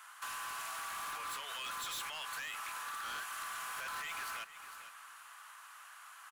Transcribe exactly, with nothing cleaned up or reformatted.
Well, it's, all, it's a small tank. That tank is not...